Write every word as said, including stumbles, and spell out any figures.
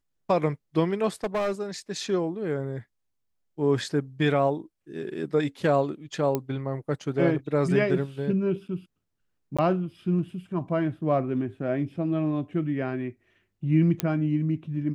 Pardon, Domino's'ta bazen işte şey oluyor yani, o işte bir al e, ya da iki al, üç al, bilmem kaç öde, yani Evet, biraz bir de indirimli. sınırsız, bazı sınırsız kampanyası vardı mesela. İnsanlar anlatıyordu yani, yirmi tane, yirmi iki dilim